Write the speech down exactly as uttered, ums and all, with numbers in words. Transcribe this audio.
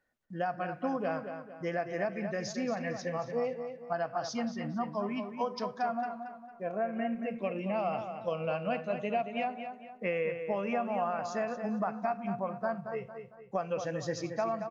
la apertura de la terapia intensiva en el SEMAFE para pacientes no COVID, ocho camas que realmente coordinadas con la nuestra terapia eh, podíamos hacer un backup importante cuando se necesitaban